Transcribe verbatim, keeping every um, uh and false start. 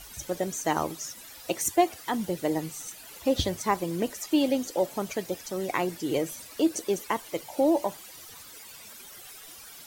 for themselves. Expect ambivalence. Patients having mixed feelings or contradictory ideas. It is at the core of